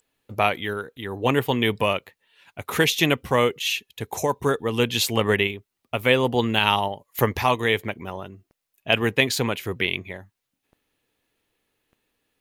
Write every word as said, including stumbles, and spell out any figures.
about your, your wonderful new book, A Christian Approach to Corporate Religious Liberty, available now from Palgrave Macmillan. Edward, thanks so much for being here.